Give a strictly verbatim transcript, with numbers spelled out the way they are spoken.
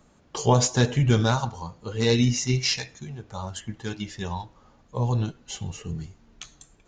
Trois statues de marbre, réalisées chacune par un sculpteur différent, ornent son sommet.